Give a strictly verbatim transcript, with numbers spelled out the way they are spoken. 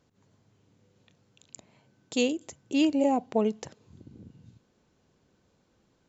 кейт и леопольд